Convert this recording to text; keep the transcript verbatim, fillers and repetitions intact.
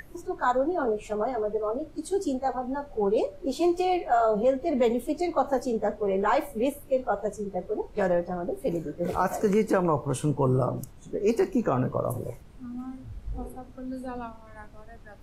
কারণে অনেক সময় আমাদের অনেক কিছু চিন্তা ভাবনা করে পেশেন্টের হেলথের বেনিফিটের কথা চিন্তা করে লাইফ রিস্কের কথা চিন্তা করে জরায়ুটা আমাদের ফেলে দিতে হয়। আজকে যেটা আমরা অপারেশন করলাম এটা কি কারণে করা হলো? আমার প্রস্রাব করলে জ্বালা